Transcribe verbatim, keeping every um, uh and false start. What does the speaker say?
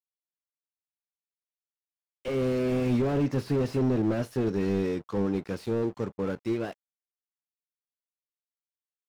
Eh, yo ahorita estoy haciendo el máster de comunicación corporativa.